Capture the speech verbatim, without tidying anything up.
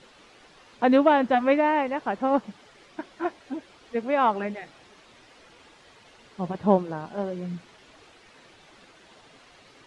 อนุบาลจำไม่ได้นะขอโทษนึกไม่ออกเลยเนี่ยอ๋อประถมเหรอเออยัง